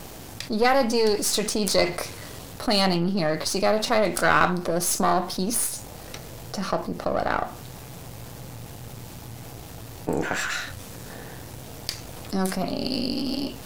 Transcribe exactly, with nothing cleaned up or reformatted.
You got to do strategic planning here, because you got to try to grab the small piece to help you pull it out. Okay.